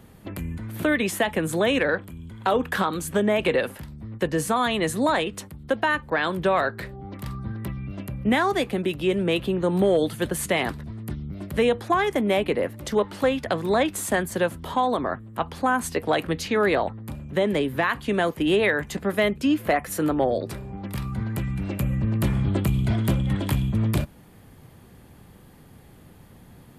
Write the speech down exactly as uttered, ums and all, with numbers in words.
thirty seconds later, out comes the negative. The design is light, the background dark. Now they can begin making the mold for the stamp. They apply the negative to a plate of light-sensitive polymer, a plastic-like material. Then they vacuum out the air to prevent defects in the mold.